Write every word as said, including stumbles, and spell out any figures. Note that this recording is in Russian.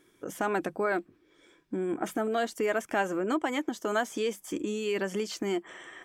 самое такое основное, что я рассказываю. Но понятно, что у нас есть и различные